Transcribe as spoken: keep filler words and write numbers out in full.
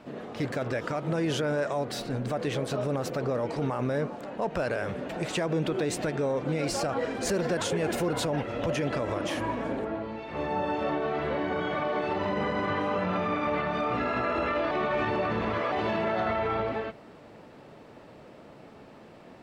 kilka dekad, no i że od dwa tysiące dwunastego roku mamy operę. I chciałbym tutaj z tego miejsca serdecznie twórcom podziękować.